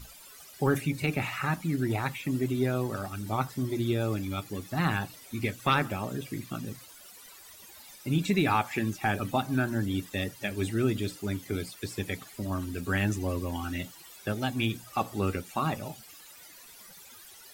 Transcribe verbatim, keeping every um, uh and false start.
Or if you take a happy reaction video or unboxing video and you upload that, you get five dollars refunded. And each of the options had a button underneath it that was really just linked to a specific form, the brand's logo on it, that let me upload a file.